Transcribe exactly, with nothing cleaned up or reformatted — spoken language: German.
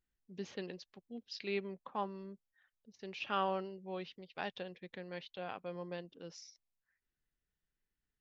'n bisschen ins Berufsleben kommen, bisschen schauen, wo ich mich weiterentwickeln möchte, aber im Moment ist